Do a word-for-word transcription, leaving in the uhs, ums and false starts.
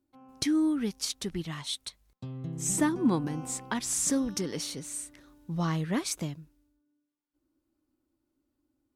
too rich to be rushed. Some moments are so delicious. Why rush them?